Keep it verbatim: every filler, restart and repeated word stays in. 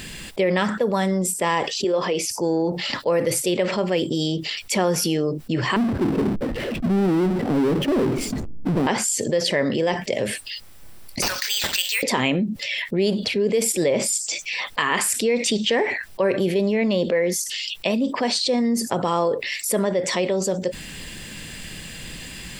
They're not the ones that Hilo High School or the state of Hawaii tells you you have to do. These are your choice. Thus, the term elective. So please take your time, read through this list, ask your teacher or even your neighbors any questions about some of the titles of the